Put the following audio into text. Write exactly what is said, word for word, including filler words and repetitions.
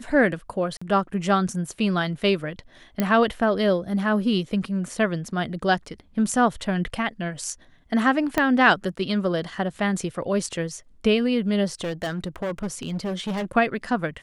I've heard, of course, of Doctor Johnson's feline favourite, and how it fell ill, and how he, thinking the servants might neglect it, himself turned cat-nurse, and having found out that the invalid had a fancy for oysters, daily administered them to poor pussy until she had quite recovered,